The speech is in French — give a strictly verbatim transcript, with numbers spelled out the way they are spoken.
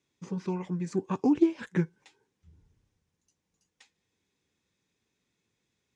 vont dans leur maison à Olliergues.